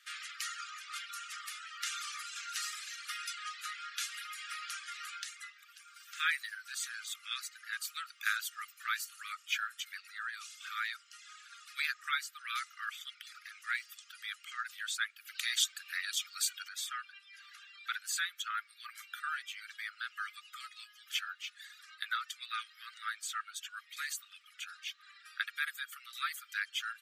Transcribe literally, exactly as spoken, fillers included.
Hi there, this is Austin Etzler, the pastor of Christ the Rock Church in Elyria, Ohio. We at Christ the Rock are humbled and grateful to be a part of your sanctification today as you listen to this sermon. But at the same time, we want to encourage you to be a member of a good local church and not to allow online sermons to replace the local church, and to benefit from the life of that church